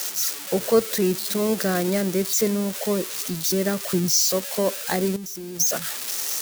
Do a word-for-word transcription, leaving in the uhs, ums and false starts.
uko tuyitunganya ndetse n'uko igera ku isoko ari nziza